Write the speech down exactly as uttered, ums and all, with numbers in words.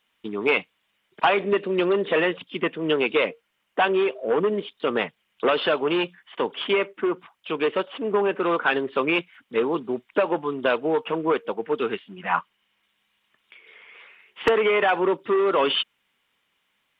인용해 바이든 대통령은 젤렌스키 대통령에게 땅이 오는 시점에 러시아군이 수도 키예프 북쪽에서 침공에 들어올 가능성이 매우 높다고 본다고 경고했다고 보도했습니다. 세르게이 라브로프 러시아